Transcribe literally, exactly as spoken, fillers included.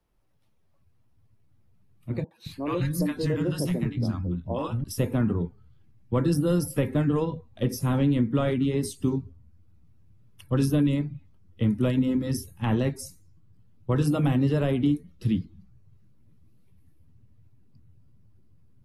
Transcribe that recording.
Okay. Now, now let's consider the second example or second row. What is the second row? It's having employee I D is two. What is the name? Employee name is Alex. What is the manager I D? three.